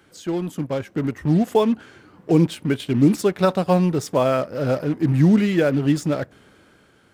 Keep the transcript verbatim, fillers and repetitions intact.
Zum Beispiel mit Roofern und mit den Münsterkletterern. Das war, äh, im Juli ja eine riesen Ak